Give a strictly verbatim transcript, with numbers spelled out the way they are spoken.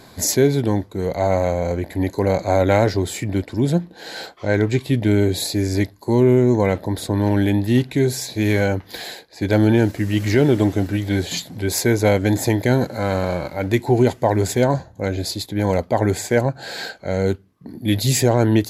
seize, donc à, avec une école à La Hage au sud de Toulouse. Euh, l'objectif de ces écoles, voilà, comme son nom l'indique, c'est euh, c'est d'amener un public jeune, donc un public de, de seize à vingt-cinq ans, à, à découvrir par le faire, voilà, j'insiste bien, voilà, par le faire, euh, les différents